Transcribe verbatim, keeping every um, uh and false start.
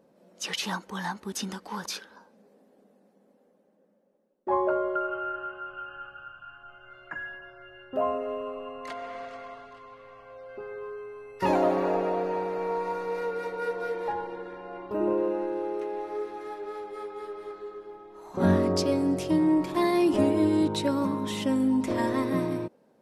就这样波澜不惊的过去了。花间亭台，渔舟生态。